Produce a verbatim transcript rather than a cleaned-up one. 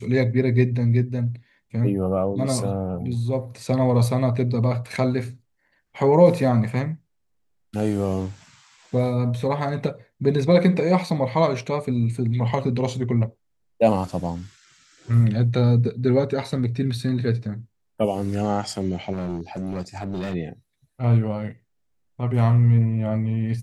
مسؤولية كبيرة جدا جدا. فاهم؟ ايوه بقى ولسه. انا بالظبط سنة ورا سنة تبدأ بقى تخلف حوارات يعني. فاهم؟ ايوه. فبصراحة يعني انت بالنسبة لك انت ايه احسن مرحلة عشتها في ال- في مرحلة الدراسة دي كلها؟ جامعة طبعا. مم. انت د- دلوقتي احسن بكتير من السنين اللي فاتت يعني. طبعا جامعة احسن مرحلة لحد دلوقتي لحد الان يعني. ايوه ايوه. طب يا عم يعني